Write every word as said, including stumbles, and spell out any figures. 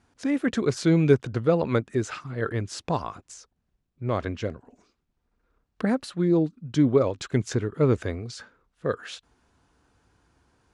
Safer to assume that the development is higher in spots, not in general. Perhaps we'll do well to consider other things first.